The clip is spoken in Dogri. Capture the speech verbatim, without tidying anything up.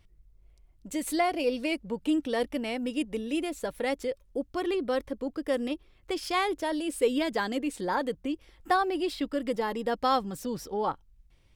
जिसलै रेलवे बुकिंग क्लर्क ने मिगी दिल्ली दे सफरै च उप्परली बर्थ बुक करने ते शैल चाल्ली सेइयै जाने दी सलाह् दित्ती तां मिगी शुकरगुजारी दा भाव मसूस होआ।